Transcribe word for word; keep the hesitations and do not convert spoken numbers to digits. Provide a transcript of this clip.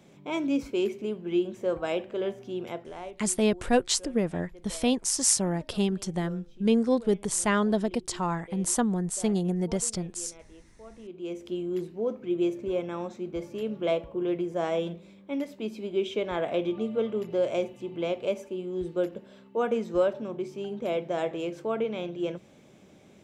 and this facelift brings a white color scheme applied. As they approached the river, the faint susurra came to them, mingled with the sound of a guitar and someone singing in the distance. forty A D S K Us, both previously announced with the same black cooler design, and the specifications are identical to the S three black S K Us, but what is worth noticing that the R T X forty ninety and